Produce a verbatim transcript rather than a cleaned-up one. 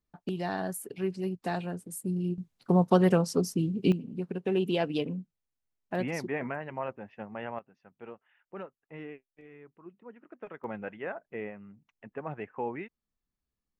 rápidas, riffs de guitarras así como poderosos y, y yo creo que le iría bien. Para que Bien, bien, me suba. ha llamado la atención, me ha llamado la atención. Pero bueno, eh, eh, por último, yo creo que te recomendaría en, en temas de hobby.